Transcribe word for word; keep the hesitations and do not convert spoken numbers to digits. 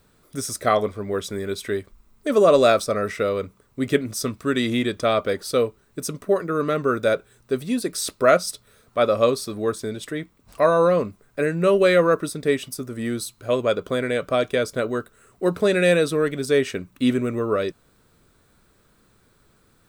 This is Colin from Worse in the Industry. We have a lot of laughs on our show, and we get into some pretty heated topics, so it's important to remember that the views expressed by the hosts of Worse in the Industry are our own, and in no way are representations of the views held by the Planet Ant Podcast Network or Planet Ant as an organization, even when we're right.